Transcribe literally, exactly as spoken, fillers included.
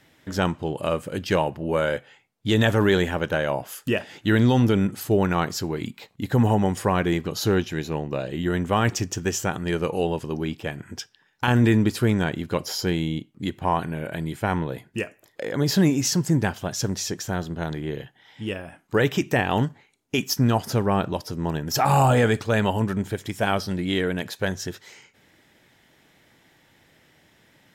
example of a job where you never really have a day off. Yeah. You're in London four nights a week. You come home on Friday, you've got surgeries all day. You're invited to this, that and the other all over the weekend. And in between that, you've got to see your partner and your family. Yeah. I mean, it's something, it's something daft like seventy-six thousand pounds a year. Yeah. Break it down. It's not a right lot of money. And they say, oh, yeah, they claim one hundred fifty thousand pounds a year and expensive.